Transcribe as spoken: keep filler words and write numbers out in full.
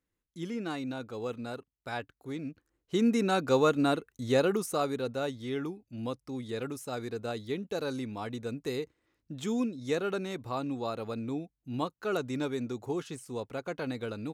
ಇಲಿನಾಯ್ನ governor Pat queen, ಹಿಂದಿನ governor ಎರಡು ಸಾವಿರದ ಏಳು ಮತ್ತು ಎರಡು ಸಾವಿರದ ಎಂಟರಲ್ಲಿ ಮಾಡಿದಂತೆ, ಜೂನ್ ಎರಡನೇ ಭಾನುವಾರವನ್ನು ಮಕ್ಕಳ ದಿನವೆಂದು ಘೋಷಿಸುವ ಪ್ರಕಟಣೆಗಳನ್ನು